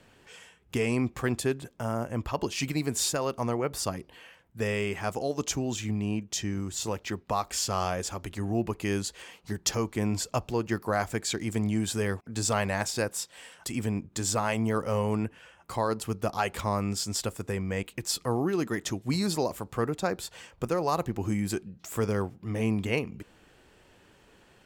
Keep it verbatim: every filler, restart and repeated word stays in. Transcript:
game printed uh, and published. You can even sell it on their website. They have all the tools you need to select your box size, how big your rulebook is, your tokens, upload your graphics, or even use their design assets to even design your own cards with the icons and stuff that they make. It's a really great tool. We use it a lot for prototypes, but there are a lot of people who use it for their main game.